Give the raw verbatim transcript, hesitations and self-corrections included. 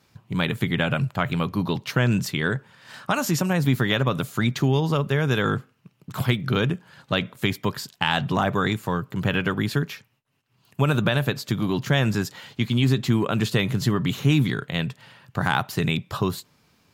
You might have figured out I'm talking about Google Trends here. Honestly, sometimes we forget about the free tools out there that are quite good, like Facebook's ad library for competitor research. One of the benefits to Google Trends is you can use it to understand consumer behavior and perhaps in a post